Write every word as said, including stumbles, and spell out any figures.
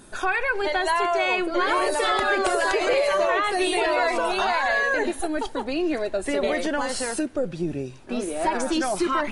Carter with Hello. us today. Welcome. So excited to have you. Thank you so much for being here with us the today. The original super beauty. The oh, yeah. sexy, super